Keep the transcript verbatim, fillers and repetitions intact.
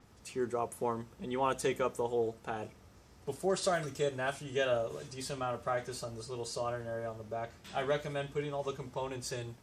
teardrop form, and you want to take up the whole pad. Before starting the kit and after you get a decent amount of practice on this little soldering area on the back, I recommend putting all the components in